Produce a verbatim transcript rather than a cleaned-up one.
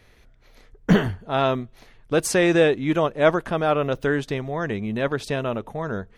um, let's say that you don't ever come out on a Thursday morning. You never stand on a corner.